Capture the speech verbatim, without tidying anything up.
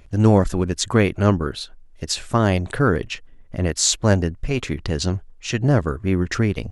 The North, with its great numbers, its fine courage, and its splendid patriotism, should never be retreating.